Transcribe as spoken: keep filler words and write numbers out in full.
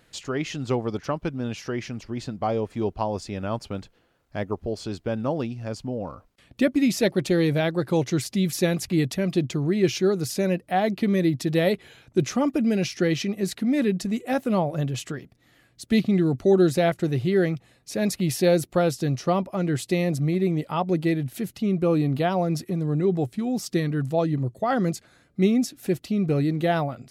Frustrations over the Trump administration's recent biofuel policy announcement. AgriPulse's Ben Nuelle has more. Deputy Secretary of Agriculture Steve Sansky attempted to reassure the Senate Ag Committee today the Trump administration is committed to the ethanol industry. Speaking to reporters after the hearing, Sansky says President Trump understands meeting the obligated fifteen billion gallons in the Renewable Fuel Standard volume requirements means fifteen billion gallons.